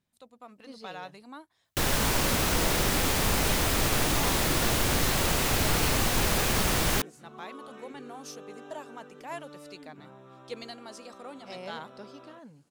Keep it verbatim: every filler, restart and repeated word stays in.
αυτό που είπαμε πριν, το παράδειγμα. Να πάει με τον γκόμενό σου επειδή πραγματικά ερωτευτήκανε και μείνανε μαζί για χρόνια ε, μετά. Το έχει κάνει.